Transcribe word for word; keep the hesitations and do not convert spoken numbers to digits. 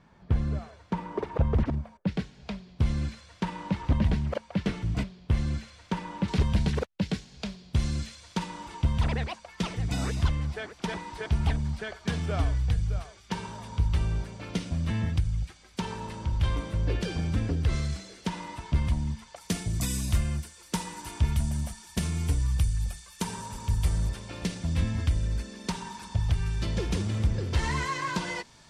Check, check, check, check this out.